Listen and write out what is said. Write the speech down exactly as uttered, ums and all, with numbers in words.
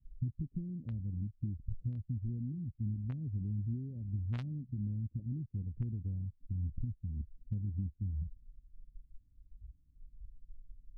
This became evidence these precautions were not inadvisable in view of the violent demand for any sort of photograph transmission. What did you see?